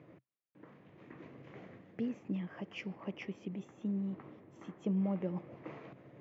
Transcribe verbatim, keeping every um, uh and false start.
песня хочу хочу себе синий ситимобил